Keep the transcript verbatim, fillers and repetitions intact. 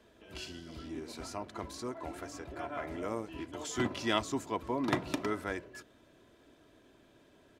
qui se sentent comme ça, qu'on fait cette campagne-là. Et pour ceux qui en souffrent pas, mais qui peuvent être